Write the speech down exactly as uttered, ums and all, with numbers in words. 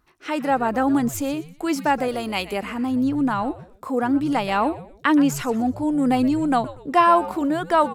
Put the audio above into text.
हायद्राबादाव मोनसे कुइज बादायलायनाय देरहानायनि उनाव खौरां बिलाइआव आंनि सावमुंखौ नुनायनि उनाव गावखौनो गाव